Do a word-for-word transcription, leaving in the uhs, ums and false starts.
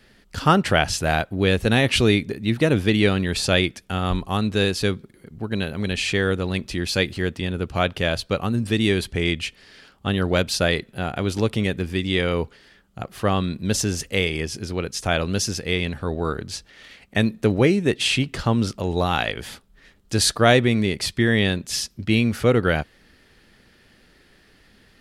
contrast that with, and I actually, you've got a video on your site um, on the, so we're going to, I'm going to share the link to your site here at the end of the podcast, but on the videos page on your website, uh, I was looking at the video uh, from Missus A is, is what it's titled, Missus A in Her Words. And the way that she comes alive, describing the experience being photographed,